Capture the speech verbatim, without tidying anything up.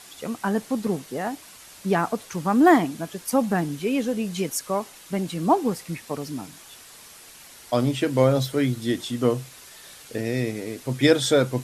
ale po drugie ja odczuwam lęk. Znaczy, co będzie, jeżeli dziecko będzie mogło z kimś porozmawiać? Oni się boją swoich dzieci, bo yy, po pierwsze, po